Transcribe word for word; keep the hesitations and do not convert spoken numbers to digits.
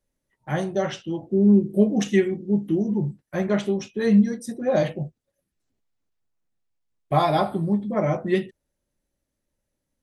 Aí gastou com combustível, com tudo, aí gastou uns três mil e oitocentos reais, pô. Barato, muito barato. E